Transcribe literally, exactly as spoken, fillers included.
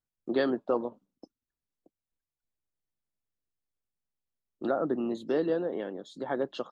جامد طبعا. لا بالنسبة لي أنا يعني، أصل دي حاجات